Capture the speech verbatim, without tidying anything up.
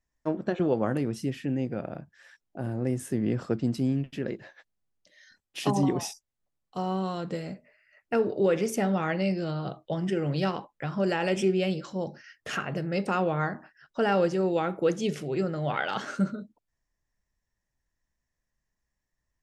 但是我玩的游戏是那个，呃，类似于和平精英之类的吃鸡游戏。哦，对，哎，我我之前玩那个王者荣耀，然后来了这边以后卡的没法玩儿，后来我就玩国际服又能玩了。